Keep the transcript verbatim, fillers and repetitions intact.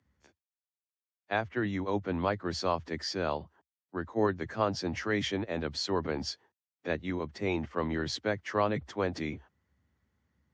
After you open Microsoft Excel, record the concentration and absorbance that you obtained from your Spectronic twenty